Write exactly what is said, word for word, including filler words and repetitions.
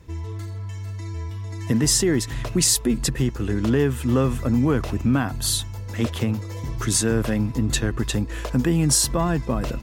In this series, we speak to people who live, love and work with maps, making, preserving, interpreting and being inspired by them.